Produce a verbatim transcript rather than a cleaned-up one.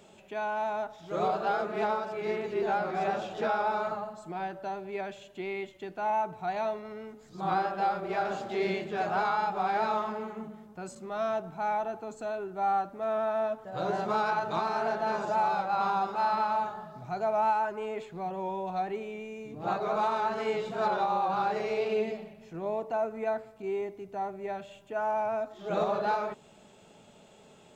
श्रोतव्यश्चेतितव्यश्च स्मर्तव्यश्चेष्टता भयम् स्मर्तव्यश्चेष्टता भयम् तस्माद् भारत सर्वात्मा तस्माद् भारत सर्वात्मा भगवानेश्वरो हरि भगवानेश्वरो हरि श्रोतव्यः कीर्तितव्यश्च श्रोतव्य